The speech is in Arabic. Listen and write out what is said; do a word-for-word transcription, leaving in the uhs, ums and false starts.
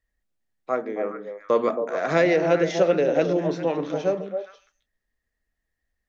حاجة جميلة. طب هاي هذا الشغلة هل هو مصنوع من خشب؟